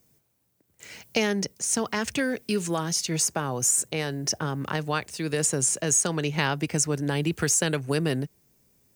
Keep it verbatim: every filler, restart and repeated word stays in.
And so after you've lost your spouse, and um, I've walked through this as, as so many have, because what ninety percent of women